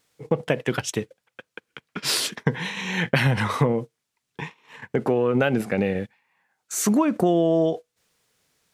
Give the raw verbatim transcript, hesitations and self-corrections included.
思ったりとかしてあのこうなんですかね、すごいこ